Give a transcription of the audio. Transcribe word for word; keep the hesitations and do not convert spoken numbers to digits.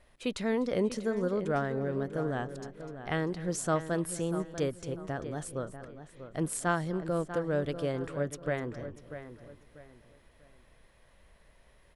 She turned into the little drawing room at the left, and, herself unseen, did take that last look, and saw him go up the road again towards Brandon.